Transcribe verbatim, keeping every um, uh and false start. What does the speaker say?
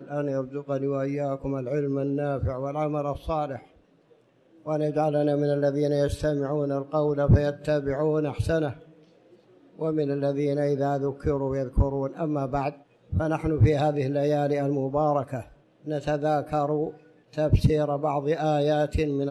أن يرزقني وإياكم العلم النافع والعمل الصالح، وأن يجعلنا من الذين يستمعون القول فيتبعون أحسنه، ومن الذين إذا ذكروا يذكرون. أما بعد، فنحن في هذه الليالي المباركة نتذاكر تفسير بعض آيات من